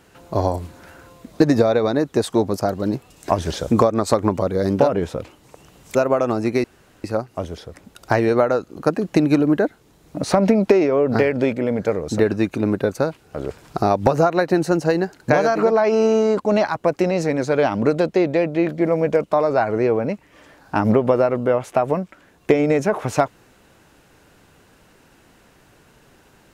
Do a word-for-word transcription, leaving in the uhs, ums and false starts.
यदि झर्यो भने त्यसको उपचार पनि हजुर सर गर्न सक्नु पर्यो हैन त पर्यो सर बजारबाट नजिकै छ हजुर सर हाइवेबाट कति तीन किलोमिटर समथिङ त्यही हो डेढ दुई किलोमिटर हो डेढ दुई किलोमिटर छ हजुर बजारलाई टेन्सन छैन बजारको लागि कुनै आपत्ति नै छैन सर हाम्रो त त्यही डेढ दुई किलोमिटर तल झार्दियो भने हाम्रो बजार व्यवस्थापन त्यही नै छ खोसा